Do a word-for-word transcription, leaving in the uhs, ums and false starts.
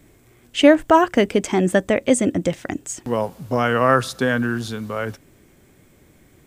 Sheriff Baca contends that there isn't a difference. Well, by our standards and by